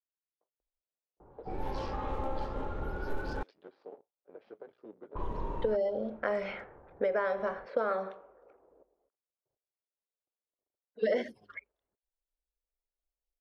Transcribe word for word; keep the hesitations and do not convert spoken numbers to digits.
对，哎，没办法，算了。对。